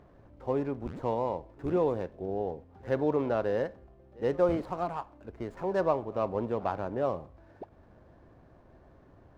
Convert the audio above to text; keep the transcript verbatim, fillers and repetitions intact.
더위를 무척 두려워했고 대보름날에 내 더위 사가라 이렇게 상대방보다 먼저 말하면